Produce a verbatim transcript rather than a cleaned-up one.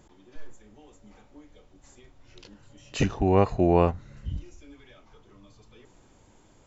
чихуа хуа